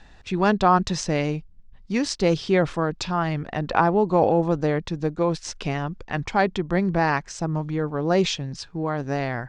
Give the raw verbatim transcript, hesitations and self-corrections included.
She went on to say, "You stay here for a time, and I will go over there to the ghosts' camp and try to bring back some of your relations who are there."